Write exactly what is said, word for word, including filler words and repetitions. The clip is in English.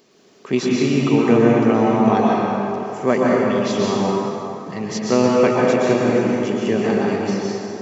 Crispy golden brown bun, fried mee sua, and stir-fried chicken with ginger onions.